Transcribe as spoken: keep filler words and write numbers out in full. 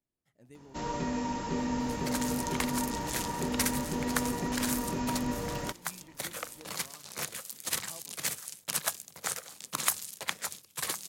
And they will.